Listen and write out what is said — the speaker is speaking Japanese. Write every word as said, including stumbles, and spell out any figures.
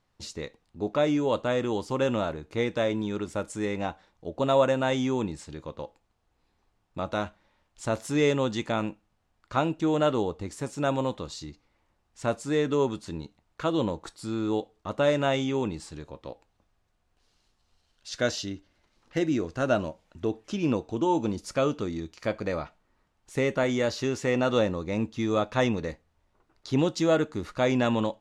して誤解を与える恐れのある形態による撮影が行われないようにすること。また、撮影の時間、環境などを適切なものとし、撮影動物に過度の苦痛を与えないようにすること。しかし、蛇をただのドッキリの小道具に使うという企画では、生態や習性などへの言及は皆無で、気持ち悪く不快なもの